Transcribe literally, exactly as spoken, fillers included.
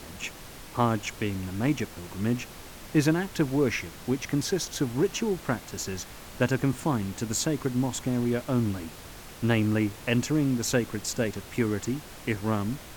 Hajj, being the major pilgrimage, is an act of worship which consists of ritual practices that are confined to the sacred mosque area only, namely entering the sacred state of purity, ihram,